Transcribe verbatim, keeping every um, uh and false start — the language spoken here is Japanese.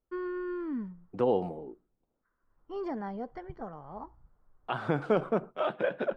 うーん。どう思う？いいんじゃない？やってみたら？あ